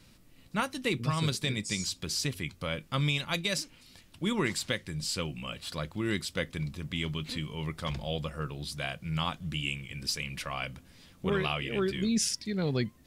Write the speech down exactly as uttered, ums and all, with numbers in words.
Not that they promised anything specific, but I mean, I guess we were expecting so much. Like, we were expecting to be able to overcome all the hurdles that not being in the same tribe would or, allow you or to do. Or at least, you know, like,